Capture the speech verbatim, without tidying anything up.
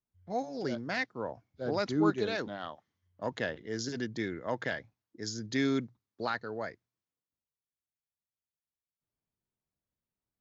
Holy that, mackerel. That well, let's work it out now. Okay. Is it a dude? Okay. Is the dude black or white?